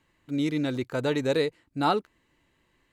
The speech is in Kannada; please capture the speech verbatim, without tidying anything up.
ನೀರಿನಲ್ಲಿ ಕದಡಿದರೆ ನಾಲ್ಕು